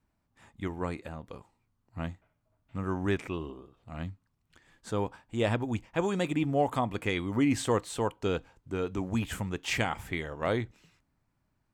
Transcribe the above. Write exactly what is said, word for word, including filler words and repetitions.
your right elbow, right? Another riddle, right? So yeah, how about we how about we make it even more complicated? We really sort sort the the, the wheat from the chaff here, right?